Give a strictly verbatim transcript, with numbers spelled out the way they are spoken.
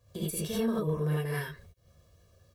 Itikia maguru mana.